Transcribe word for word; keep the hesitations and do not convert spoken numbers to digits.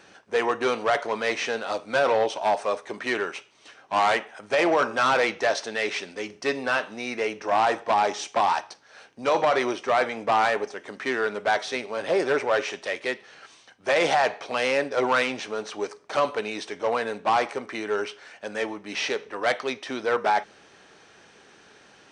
They were doing reclamation of metals off of computers. All right, they were not a destination. They did not need a drive-by spot. Nobody was driving by with their computer in the back seat and went, hey, there's where I should take it. They had planned arrangements with companies to go in and buy computers, and they would be shipped directly to their back.